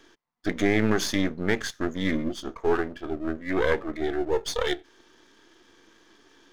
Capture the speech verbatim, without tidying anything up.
The game received mixed reviews according to the review aggregator website.